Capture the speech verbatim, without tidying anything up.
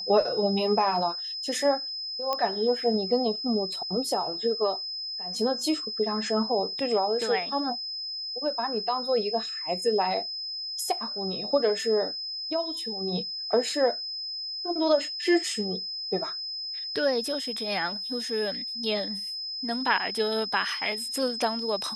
我我明白了。其实给我感觉就是你跟你父母从小的这个感情的基础非常深厚，最主要的是对，他们不会把你当做一个孩子来吓唬你，或者是要求你，而是更多的是支持你，对吧？对，就是这样，就是也能把就是把孩子当做朋